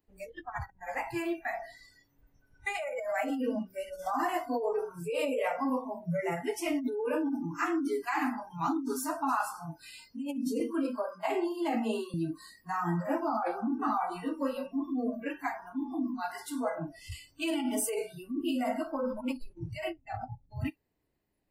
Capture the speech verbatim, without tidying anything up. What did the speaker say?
வயிறும் பெருமாறகோடும் வேழமுகமும் விளங்கு செந்தூரமும் அஞ்சு கணமும் அங்குச பாசமும் நெஞ்சில் குடிகொண்ட நீலமேனியும் நான்கு வாயும் நாலிரு புயமும் மூன்று கண்ணும் மும்மத சுவடும் இரண்டு செவியும் இலகு பொன்முடியும் திரட்டமும்